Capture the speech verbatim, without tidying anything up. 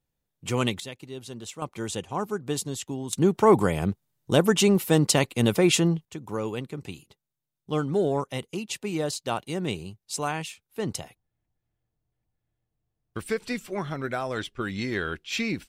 Join executives and disruptors at Harvard Business School's new program, Leveraging FinTech Innovation to Grow and Compete. Learn more at hbs.me slash fintech. For five thousand four hundred dollars per year, Chief